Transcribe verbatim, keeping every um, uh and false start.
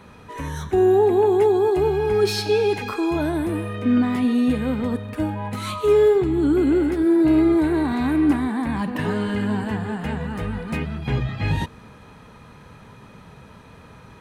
おしっこはないよというあなた、